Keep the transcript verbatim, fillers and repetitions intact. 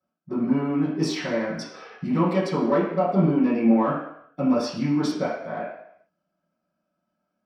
The moon is trans. You don't get to write about the moon anymore unless you respect that.